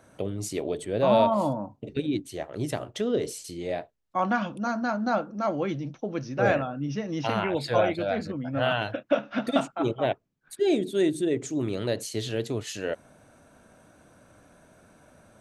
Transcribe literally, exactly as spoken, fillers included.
东西，我觉得哦可以讲一讲这些。哦，那那那那那我已经迫不及待对了。你先你先给啊，我是吧？是吧？抛一个最著是吧？名的吧。啊，最著名的，最最最著名的其实就是